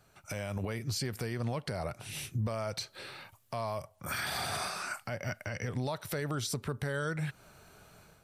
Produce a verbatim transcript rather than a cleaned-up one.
and wait and see if they even looked at it. But uh, I, I, luck favors the prepared.